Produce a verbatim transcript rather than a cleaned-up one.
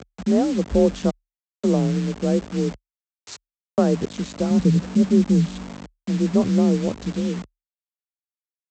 Now the poor child alone in the great wood, afraid that she started a heavy wish and did not know what to do.